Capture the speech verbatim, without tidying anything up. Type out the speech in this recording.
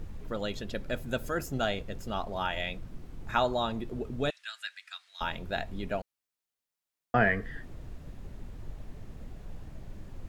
relationship, if the first night it's not lying, how long, when does it become lying that you don't lying?